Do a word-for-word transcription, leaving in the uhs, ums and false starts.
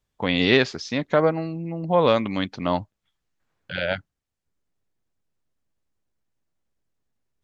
conheço, assim, acaba não, não rolando muito, não. É,